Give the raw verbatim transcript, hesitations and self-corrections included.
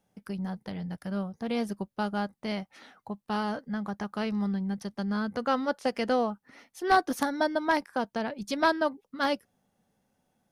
になってるんだけど、とりあえず ごパーセント があって、ごパーセント なんか高いものになっちゃったなとか思ってたけど、その後さんまんのマイク買ったらいちまんのマイク